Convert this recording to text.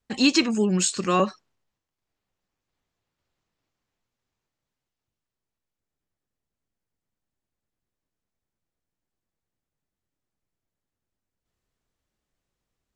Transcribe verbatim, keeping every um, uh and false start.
İyice bir vurmuştur o.